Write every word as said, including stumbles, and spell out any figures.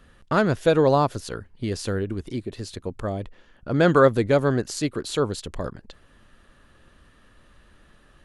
"I'm a federal officer," he asserted with egotistical pride, "a member of the government's Secret Service Department."